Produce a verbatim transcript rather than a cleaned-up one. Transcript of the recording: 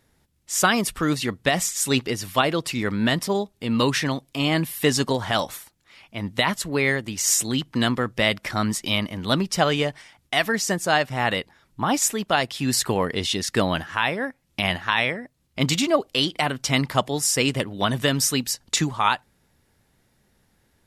Science proves your best sleep is vital to your mental, emotional, and physical health. And that's where the Sleep Number bed comes in. And let me tell you, ever since I've had it, my sleep I Q score is just going higher and higher. And did you know eight out of ten couples say that one of them sleeps too hot?